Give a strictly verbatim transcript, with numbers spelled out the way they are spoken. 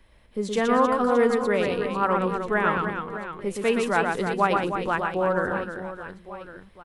His general color is gray, mottled with brown. His face ruff is white with black border.